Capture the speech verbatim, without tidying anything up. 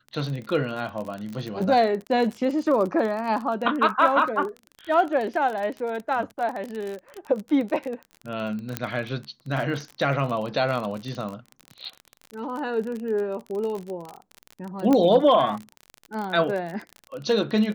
这是你个人爱好吧？你不喜欢？对，这其实是我个人爱好，但是标准标准上来说，大蒜还是很必备的。嗯、呃，那还是那还是加上吧，我加上了，我记上了。然后还有就是胡萝卜，然后胡萝卜，嗯，哎，对，这个根据